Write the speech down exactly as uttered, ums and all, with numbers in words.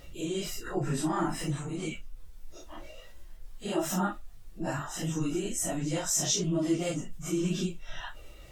Et au besoin, faites-vous aider. Et enfin, bah, faites-vous aider, ça veut dire sachez demander de l'aide, déléguer.